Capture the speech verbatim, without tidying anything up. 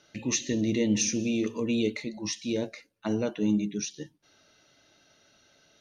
Ikusten diren zubi horiek guztiak aldatu egin dituzte.